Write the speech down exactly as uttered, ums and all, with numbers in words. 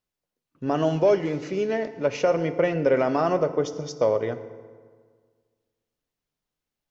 Ma non voglio infine lasciarmi prendere la mano da questa storia.